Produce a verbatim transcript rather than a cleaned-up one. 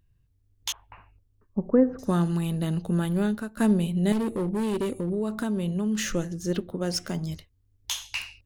Okwezi kwa mwenda nikumanywa nka Kame nari obwire obu Wakame n'omushwa zirikuba zikanyire.